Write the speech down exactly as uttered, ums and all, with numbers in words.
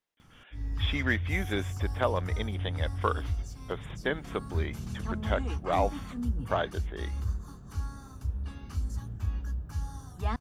She refuses to tell him anything at first, ostensibly to protect Ralph's privacy.